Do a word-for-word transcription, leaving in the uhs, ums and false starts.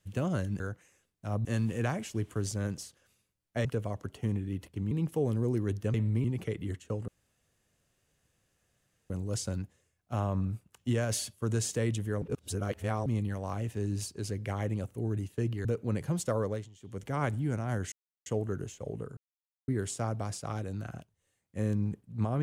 done. Uh, and it actually presents a active opportunity to be meaningful and really redemptively communicate to your children and listen. Um, yes, for this stage of your life, that value in your life is is a guiding authority figure. But when it comes to our relationship with God, you and I are shoulder to shoulder. We are side by side in that. And mommy